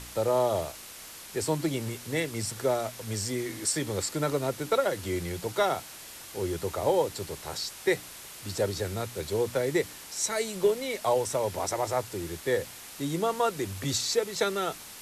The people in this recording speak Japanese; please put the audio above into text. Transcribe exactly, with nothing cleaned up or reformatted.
たらでその時にね水が水水分が少なくなってたら牛乳とかお湯とかをちょっと足してビチャビチャになった状態で最後に青さをバサバサっと入れてで今までビッシャビシャな